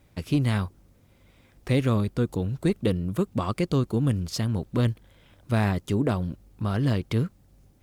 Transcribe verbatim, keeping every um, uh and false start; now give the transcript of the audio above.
là khi nào. Thế rồi tôi cũng quyết định vứt bỏ cái tôi của mình sang một bên và chủ động mở lời trước.